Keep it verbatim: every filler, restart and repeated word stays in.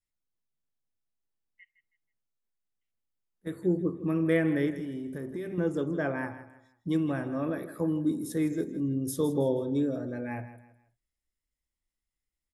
Cái khu vực Măng Đen đấy thì thời tiết nó giống Đà Lạt, nhưng mà nó lại không bị xây dựng xô bồ như ở Đà Lạt.